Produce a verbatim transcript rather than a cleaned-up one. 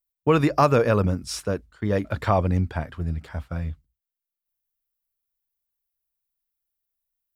What are the other elements that create a carbon impact within a cafe?